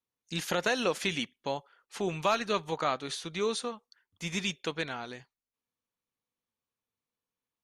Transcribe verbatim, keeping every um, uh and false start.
Il fratello Filippo fu un valido avvocato e studioso di diritto penale.